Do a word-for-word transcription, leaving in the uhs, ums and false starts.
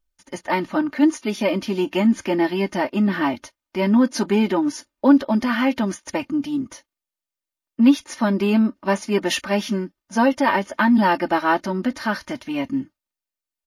ist ein von künstlicher Intelligenz generierter Inhalt, der nur zu Bildungs- und Unterhaltungszwecken dient. Nichts von dem, was wir besprechen, sollte als Anlageberatung betrachtet werden.